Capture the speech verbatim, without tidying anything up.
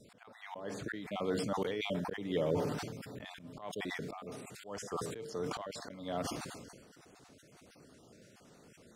W I three, now there's no A M radio, and probably about a fourth or a fifth of the cars coming out